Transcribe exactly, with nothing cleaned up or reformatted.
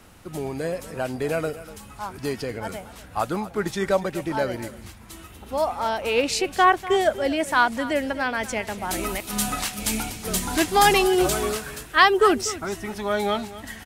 മൂന്ന് രണ്ടിനാണ് ജയിച്ചേക്കുന്നത്. അതും പിടിച്ചിരിക്കാൻ പറ്റിയിട്ടില്ല അവര്. അപ്പോ ഏഷ്യക്കാർക്ക് വലിയ സാധ്യത ഉണ്ടെന്നാണ് ആ ചേട്ടൻ പറയുന്നത്. Good morning. I am good. How are things going on?